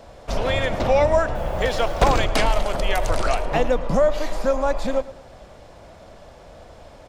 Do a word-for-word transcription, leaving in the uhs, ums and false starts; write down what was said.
Leaning forward, his opponent got him with the uppercut. And the perfect selection of...